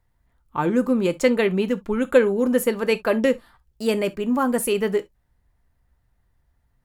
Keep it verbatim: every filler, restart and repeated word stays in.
அழுகும் எச்சங்கள் மீது புழுக்கள் ஊர்ந்து செல்வதைக் கண்டு என்னை பின்வாங்க செய்தது.